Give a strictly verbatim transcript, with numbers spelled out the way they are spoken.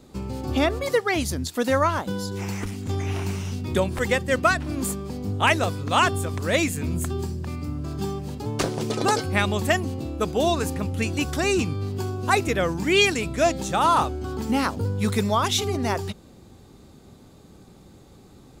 Hand me the raisins for their eyes. Don't forget their buttons. I love lots of raisins. Look, Hamilton, the bowl is completely clean. I did a really good job. Now, you can wash it in that